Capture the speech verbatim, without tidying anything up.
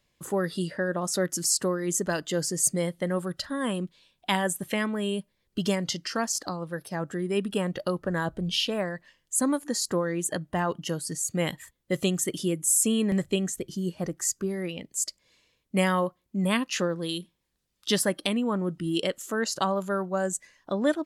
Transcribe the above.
for he heard all sorts of stories about Joseph Smith. And over time, as the family began to trust Oliver Cowdery, they began to open up and share some of the stories about Joseph Smith, the things that he had seen and the things that he had experienced. Now, naturally, just like anyone would be, at first Oliver was a little